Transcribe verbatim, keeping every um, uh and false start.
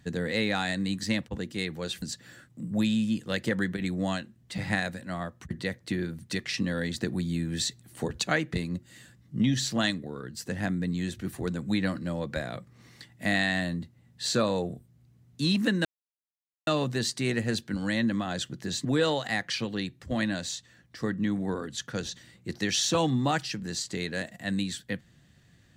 their A I. And the example they gave was we, like everybody, want to have in our predictive dictionaries that we use for typing new slang words that haven't been used before that we don't know about. And so even though this data has been randomized with this, will actually point us toward new words, because if there's so much of this data and these